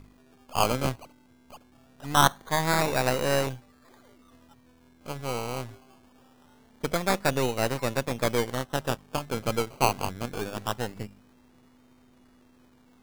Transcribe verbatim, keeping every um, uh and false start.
เอาแล้วไงหมัดเขาให้อะไรเอ่ยโอ้โหจะต้องได้กระดูกอะทุกคนถ้าเป็นกระดูกนะถ้าจะต้องเป็นกระดูกสอบอ่อนนั่นเองนะครับผม